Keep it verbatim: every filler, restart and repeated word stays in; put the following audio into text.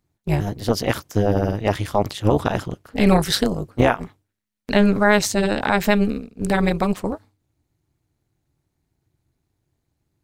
Ja. Uh, dus dat is echt uh, ja, gigantisch hoog eigenlijk. Een enorm verschil ook. Ja. En waar is de A F M daarmee bang voor?